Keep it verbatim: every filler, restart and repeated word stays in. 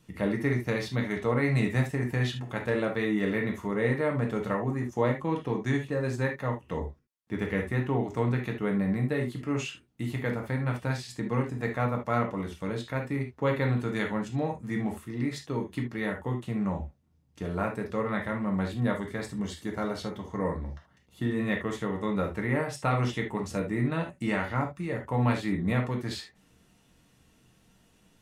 Η καλύτερη θέση μέχρι τώρα είναι η δεύτερη θέση που κατέλαβε η Ελένη Φουρέιρα με το τραγούδι Fuego το δύο χιλιάδες δεκαοκτώ. Τη δεκαετία του ογδόντα και του ενενήντα η Κύπρος είχε καταφέρει να φτάσει στην πρώτη δεκάδα πάρα πολλές φορές, κάτι που έκανε το διαγωνισμό δημοφιλή στο κυπριακό κοινό. Και ελάτε τώρα να κάνουμε μαζί μια βοτιά στη μουσική θάλασσα του χρόνου. χίλια εννιακόσια ογδόντα τρία, Σταύρος και Κωνσταντίνα, η αγάπη ακόμα ζει, μία από τις